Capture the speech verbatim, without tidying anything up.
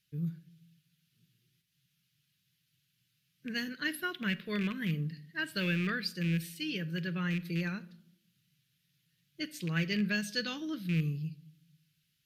Then I felt my poor mind, as though immersed in the sea of the divine fiat. Its light invested all of me.